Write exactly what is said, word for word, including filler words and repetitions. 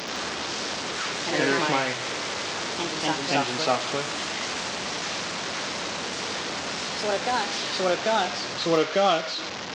And there's my engine software. So what I've got. So what I've got. So what I've got.